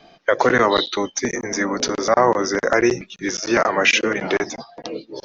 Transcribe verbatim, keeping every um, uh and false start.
yakorewe abatutsi inzibutso zahoze ari kiliziya amashuri ndetse